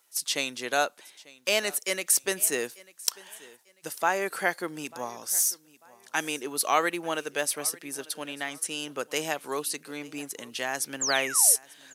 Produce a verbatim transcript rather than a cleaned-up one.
to change it up, and it's inexpensive. The firecracker meatballs. I mean, it was already one of the best recipes of twenty nineteen, but they have roasted green beans and jasmine rice,